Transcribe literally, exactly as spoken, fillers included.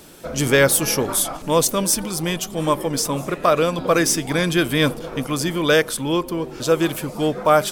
diversos shows. Nós estamos simplesmente com uma comissão preparando para esse grande evento. Inclusive o Lex Luthor já verificou parte